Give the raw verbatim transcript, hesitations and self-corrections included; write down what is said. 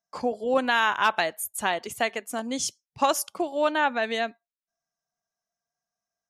Corona-Arbeitszeit. Ich sage jetzt noch nicht Post-Corona, weil wir